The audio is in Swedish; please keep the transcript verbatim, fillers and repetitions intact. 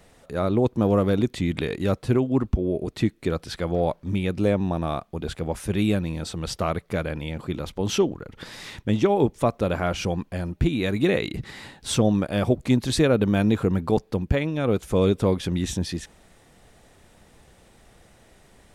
Jag låter mig vara väldigt tydlig. Jag tror på och tycker att det ska vara medlemmarna och det ska vara föreningen som är starkare än enskilda sponsorer. Men jag uppfattar det här som en P R-grej. Som eh, hockeyintresserade människor med gott om pengar och ett företag som gissningsvis